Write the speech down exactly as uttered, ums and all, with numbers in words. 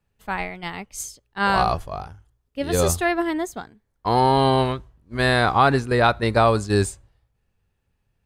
Wildfire next. Um, Wildfire. Give us yeah. the story behind this one. Um, man, honestly, I think I was just